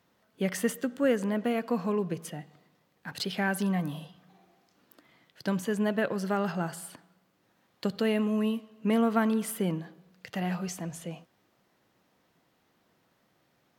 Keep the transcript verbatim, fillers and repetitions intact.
jak sestupuje z nebe jako holubice a přichází na něj. V tom se z nebe ozval hlas: Toto je můj milovaný syn, kterého jsem si.